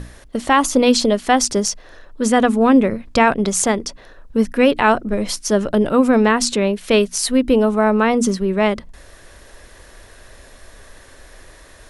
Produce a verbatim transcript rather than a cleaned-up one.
The fascination of Festus was that of wonder, doubt, and dissent, with great outbursts of an overmastering faith sweeping over our minds as we read.